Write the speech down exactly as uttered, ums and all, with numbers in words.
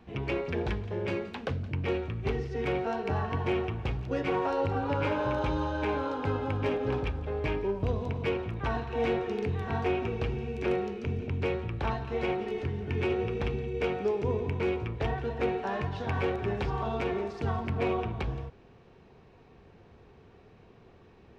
Is it alive without love? Oh, I can't be happy. I can't be free. No, everything I try, there's always someone.